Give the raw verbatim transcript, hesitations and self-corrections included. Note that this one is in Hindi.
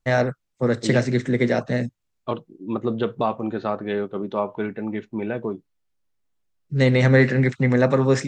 यार, और अच्छे ये खासी गिफ्ट लेके जाते हैं। और मतलब जब आप उनके साथ गए हो कभी, तो आपको रिटर्न गिफ्ट मिला है कोई? नहीं नहीं, हमें रिटर्न गिफ्ट नहीं मिला, पर वो इस-